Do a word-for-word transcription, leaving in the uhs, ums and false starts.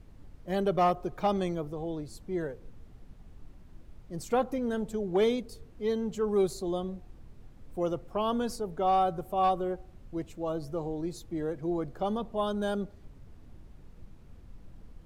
and about the coming of the Holy Spirit, instructing them to wait in Jerusalem for the promise of God the Father, which was the Holy Spirit, who would come upon them